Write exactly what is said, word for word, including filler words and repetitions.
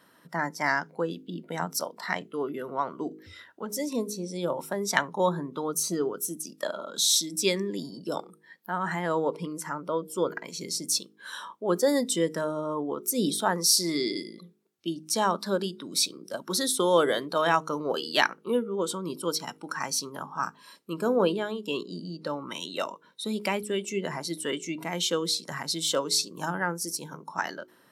大家规避，不要走太多冤枉路。我之前其实有分享过很多次我自己的时间利用，然后还有我平常都做哪一些事情。我真的觉得我自己算是比较特立独行的，不是所有人都要跟我一样，因为如果说你做起来不开心的话，你跟我一样一点意义都没有。所以该追剧的还是追剧，该休息的还是休息，你要让自己很快乐。